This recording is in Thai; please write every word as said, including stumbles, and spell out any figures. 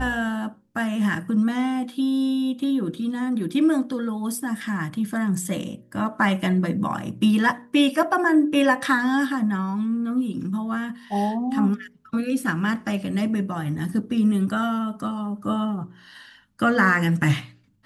เอ่อไปหาคุณแม่ที่ที่อยู่ที่นั่นอยู่ที่เมืองตูลูสนะคะที่ฝรั่งเศสก็ไปกันบ่อยๆปีละปีก็ประมาณปีละครั้งอะค่ะน้องน้องหญิงเพราะว่าอ๋อทำงานก็ไม่ได้สามารถไปกันได้บ่อยๆนะคือปีหนึ่งก็ก็ก็ก็ลากันไป